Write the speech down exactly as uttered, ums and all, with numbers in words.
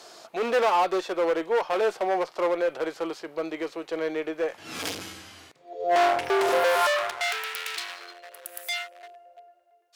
ಮುಂದಿನ ಆದೇಶದವರೆಗೂ ಹಳೆ ಸಮವಸ್ತ್ರವನ್ನೇ ಧರಿಸಲು ಸಿಬ್ಬಂದಿಗೆ ಸೂಚನೆ ನೀಡಿದೆ.